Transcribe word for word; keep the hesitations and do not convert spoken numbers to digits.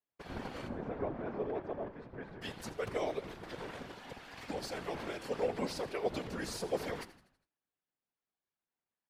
cinquante mètres à droite, ça va plus, plus, plus vite, vanguard. Dans cinquante mètres, l'embauche cent quarante plus, referme.